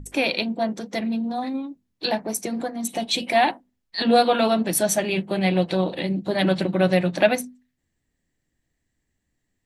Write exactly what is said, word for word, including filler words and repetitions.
Que en cuanto terminó la cuestión con esta chica, luego, luego empezó a salir con el otro, en- con el otro brother otra vez.